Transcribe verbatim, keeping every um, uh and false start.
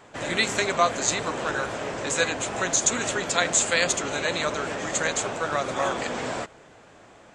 The unique thing about the Zebra printer is that it prints two to three times faster than any other retransfer printer on the market.